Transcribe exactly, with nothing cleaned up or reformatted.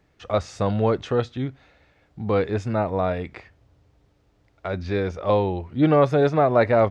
I somewhat trust you, but it's not like I just, oh, you know what I'm saying? It's not like I've